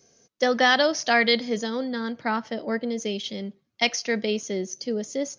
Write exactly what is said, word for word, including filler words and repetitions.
Delgado started his own non-profit organization, Extra Bases, to assist